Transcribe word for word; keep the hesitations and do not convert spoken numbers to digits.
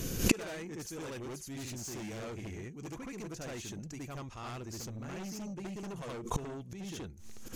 G'day, it's Phil Edwards, Vision C E O here, with a quick invitation to become part of this amazing beacon of hope called Vision.